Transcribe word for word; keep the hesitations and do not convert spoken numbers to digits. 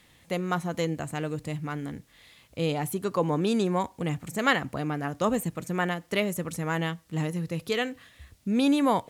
estén más atentas a lo que ustedes mandan. Eh, así que como mínimo, una vez por semana. Pueden mandar dos veces por semana, tres veces por semana, las veces que ustedes quieran. Mínimo